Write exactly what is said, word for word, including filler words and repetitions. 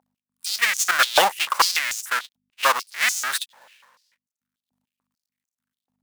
even given the bulky clothing that was used,